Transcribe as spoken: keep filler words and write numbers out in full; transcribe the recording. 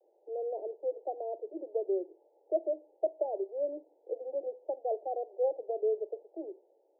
nonna am suudu tamate ɗiɗi boɗeeji kese settaɗe joni eɗi goni caggal carotte goto boɗejo kese tuuti